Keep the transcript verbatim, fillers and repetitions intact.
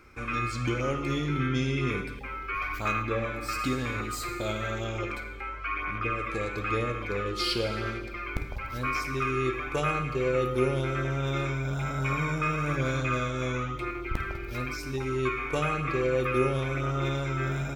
It's burning meat, and the skin is hard. Better to get the shot and sleep on the ground, and sleep on the ground.